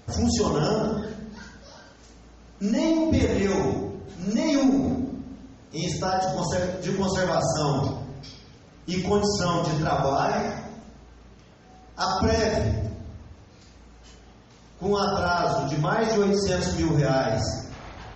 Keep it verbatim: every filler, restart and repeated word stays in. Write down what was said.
funcionando, nenhum pneu, nenhum, em estado de conservação e condição de trabalho, a Prev, com atraso de mais de oitocentos mil reais